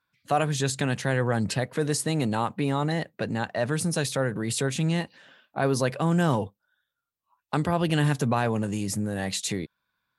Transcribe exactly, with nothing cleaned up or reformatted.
thought I was just going to try to run tech for this thing and not be on it. But now, ever since I started researching it, I was like, oh no, I'm probably going to have to buy one of these in the next two years.